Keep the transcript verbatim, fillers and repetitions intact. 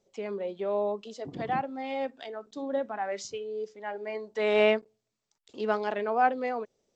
septiembre. Yo quise esperarme en octubre para ver si finalmente iban a renovarme o me